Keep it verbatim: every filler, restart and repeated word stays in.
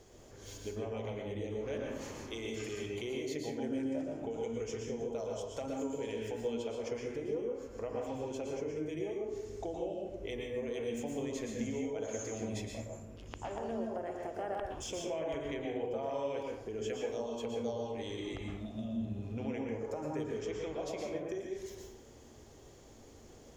del programa Caballería Lorena, eh, que se complementa con los proyectos votados tanto en el Fondo de Desarrollo del Interior, programa Fondo de Desarrollo del Interior, como en el, en el Fondo de Incentivo a la Gestión Municipal. ¿Algunos para destacar? Son varios que hemos votado, pero se han votado, se han votado eh, un número importante de proyectos, básicamente